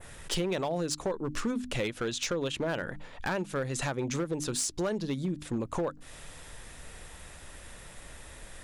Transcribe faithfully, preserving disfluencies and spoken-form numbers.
King and all his court reproved Kay for his churlish manner, and for his having driven so splendid a youth from the court.